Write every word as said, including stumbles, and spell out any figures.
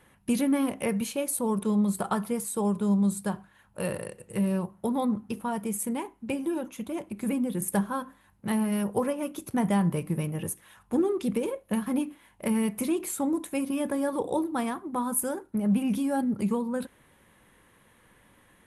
Birine e, bir şey sorduğumuzda, adres sorduğumuzda e, e, onun ifadesine belli ölçüde güveniriz. Daha e, oraya gitmeden de güveniriz. Bunun gibi e, hani e, direkt somut veriye dayalı olmayan bazı e, bilgi yön, yolları